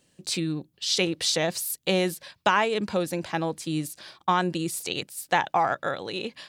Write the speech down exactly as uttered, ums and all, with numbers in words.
to shape shifts is by imposing penalties on these states that are early.